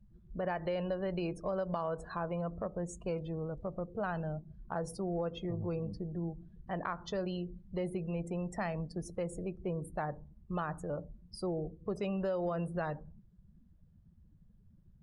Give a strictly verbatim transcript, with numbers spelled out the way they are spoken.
But at the end of the day, it's all about having a proper schedule, a proper planner as to what you're going to do, and actually designating time to specific things that matter. So putting the ones that